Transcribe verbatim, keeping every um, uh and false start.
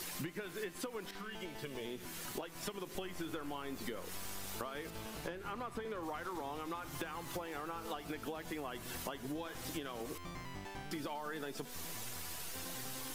because it's so intriguing to me, like some of the places their minds go, right? And I'm not saying they're right or wrong. I'm not downplaying. I'm not like neglecting like like what, you know, these are anything. So